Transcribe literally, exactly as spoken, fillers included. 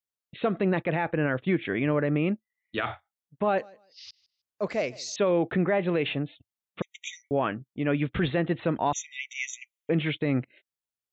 something that could happen in our future. You know what I mean? Yeah. But, okay, so congratulations for one. You know, you've presented some awesome ideas, interesting